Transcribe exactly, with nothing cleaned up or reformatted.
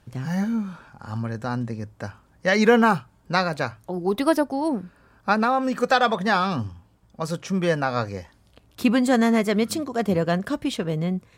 아유, 아무래도 안 되겠다. 야, 일어나. 나가자. 어, 어디 가자고? 아, 나만 믿고 따라봐 그냥. 어서 준비해 나가게. 기분 전환하자며 친구가 데려간 커피숍에는